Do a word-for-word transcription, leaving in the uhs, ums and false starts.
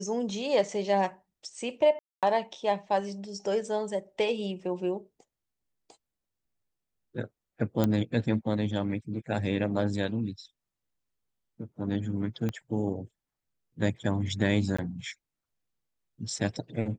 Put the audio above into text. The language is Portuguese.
um dia você já se prepara que a fase dos dois anos é terrível, viu? Eu, eu, plane... eu tenho um planejamento de carreira baseado nisso. Eu planejo muito, tipo, daqui a uns dez anos. Certo? Eu